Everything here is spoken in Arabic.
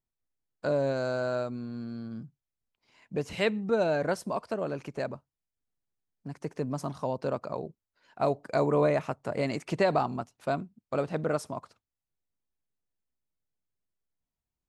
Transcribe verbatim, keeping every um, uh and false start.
أم... بتحب الرسم اكتر ولا الكتابة؟ انك تكتب مثلا خواطرك او او او رواية حتى، يعني الكتابة عامة، فاهم؟ ولا بتحب الرسم اكتر؟